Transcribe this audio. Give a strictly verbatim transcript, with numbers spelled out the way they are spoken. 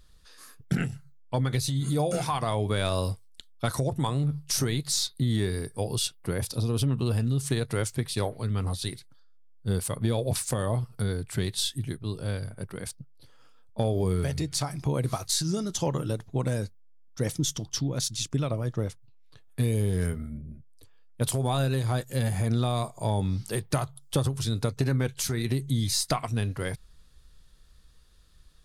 Og man kan sige, at i år har der jo været rekordmange trades i øh, årets draft. Altså der er simpelthen blevet handlet flere draft picks i år, end man har set øh, før. Vi er over fyrre øh, trades i løbet af, af draften. Og, øh, hvad er det et tegn på? Er det bare tiderne, tror du, eller er det på grund af draftens struktur, altså de spillere, der var i draften? Øh, jeg tror meget, at det handler om... Der, der er to procent. Der er det der med at trade i starten af en draft.